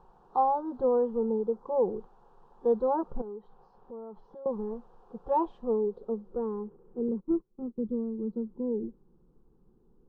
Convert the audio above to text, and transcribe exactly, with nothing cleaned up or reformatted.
All the doors were made of gold. The doorposts were of silver, the thresholds of brass, and the hoof of the door was of gold.